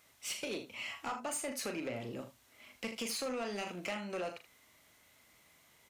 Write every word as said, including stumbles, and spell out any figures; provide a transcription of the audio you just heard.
Sì, abbassa il suo livello, perché solo allargando la tua